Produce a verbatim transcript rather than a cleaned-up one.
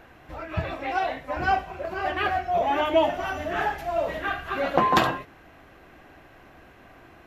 Stand up!